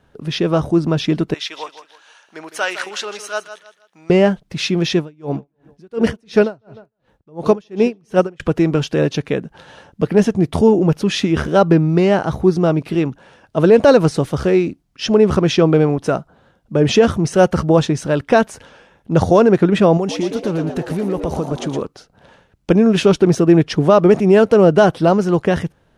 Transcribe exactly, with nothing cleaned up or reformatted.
ושבע אחוז מהשאילתות הישירות. ממוצע האיחור של המשרד, מאה תשעים ושבע יום. זה יותר מחצי שנה. במקום השני, משרד המשפטים בראשות איילת שקד. בכנסת ניתחו ומצאו שאיחרה ב-מאה אחוז מהמקרים, אבל היא ענתה לבסוף, אחרי שמונים וחמישה יום בממוצע. בהמשך, משרד התחבורה של ישראל כץ, נכון, הם מקבלים שם המון שאילתות, אבל הם מתעכבים לא פחות בתשובות. פנינו לשלושת המשרדים לתשובה, באמת עניין אותנו לדעת למה זה לוקח את